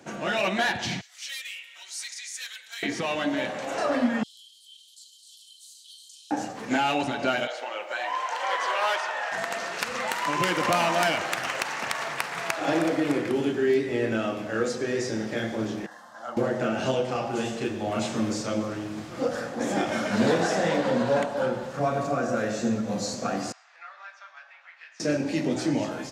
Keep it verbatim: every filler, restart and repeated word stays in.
I got a match. Shetty on sixty-seven P, so I went there. No, nah, it wasn't a date, I just wanted a bang. Thanks, guys. We'll be at the bar later. I ended up getting a dual degree in um, aerospace and mechanical engineering. I worked on a helicopter that you could launch from the submarine. We're seeing a lot of privatisation on space. In our lifetime, I think we could send people to Mars.